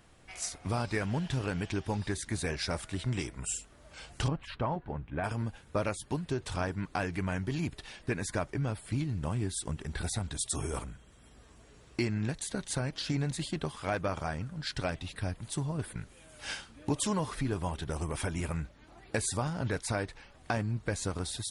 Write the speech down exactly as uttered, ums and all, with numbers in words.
war der muntere Mittelpunkt des gesellschaftlichen Lebens. Trotz Staub und Lärm war das bunte Treiben allgemein beliebt, denn es gab immer viel Neues und Interessantes zu hören. In letzter Zeit schienen sich jedoch Reibereien und Streitigkeiten zu häufen. Wozu noch viele Worte darüber verlieren? Es war an der Zeit, ein besseres System